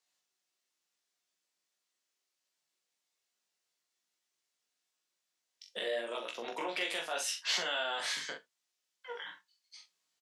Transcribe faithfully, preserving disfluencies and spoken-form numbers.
إيه غلط، هم كلهم كده كده فاسي.